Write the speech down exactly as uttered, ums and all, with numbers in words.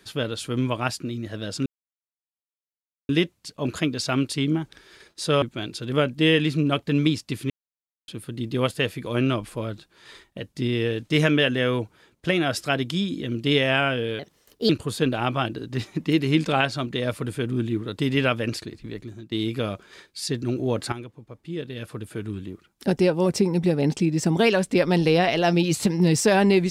svært at svømme, hvor resten egentlig havde været sådan lidt omkring det samme tema. Så, så det var det er ligesom nok den mest definerende, fordi det var også der, jeg fik øjnene op for, at, at det, det her med at lave planer og strategi, jamen det er øh, en procent af arbejdet. Det, det, det hele drejer sig om, det er at få det ført ud i livet, og det er det, der er vanskeligt i virkeligheden. Det er ikke at sætte nogle ord og tanker på papir, det er at få det ført ud i livet. Og der, hvor tingene bliver vanskelige, det er som regel også der, man lærer allermest. Søren, vi